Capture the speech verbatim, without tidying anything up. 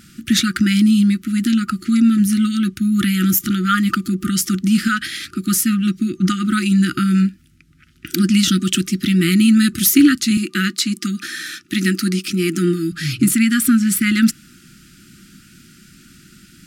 prišla k meni in mi je povedala, kako imam zelo lepo urejeno stanovanje, kako prostor diha, kako se lepo, dobro in um, odlično počuti pri meni in me je prosila, če, če to pridem tudi k njej domov. In seveda sem z veseljem